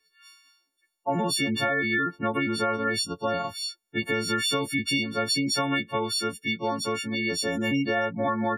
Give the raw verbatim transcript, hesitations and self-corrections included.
Almost the entire year, nobody was out of the race for the playoffs. Because there's so few teams. I've seen so many posts of people on social media saying they need to add more and more